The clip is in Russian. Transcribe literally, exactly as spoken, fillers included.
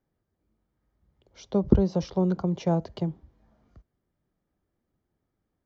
что произошло на камчатке